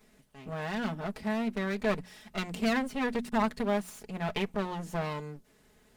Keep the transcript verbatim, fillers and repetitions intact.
Wow. Okay. Very good. And Karen's here to talk to us. You know, April is um,